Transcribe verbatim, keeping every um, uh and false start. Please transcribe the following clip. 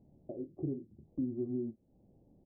that it couldn't be removed